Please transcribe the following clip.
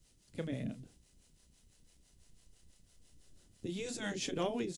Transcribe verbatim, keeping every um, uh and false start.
command. The user should always